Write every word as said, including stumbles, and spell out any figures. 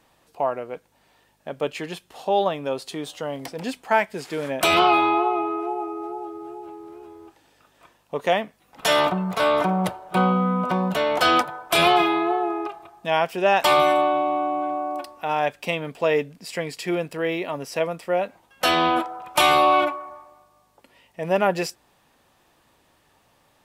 part of it. But you're just pulling those two strings, and just practice doing it. Okay? Now after that, I came and played strings two and three on the seventh fret. And then I just